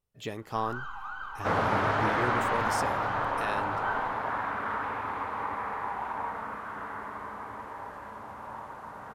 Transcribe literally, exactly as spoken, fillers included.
Gen Con uh, the year before the sale, and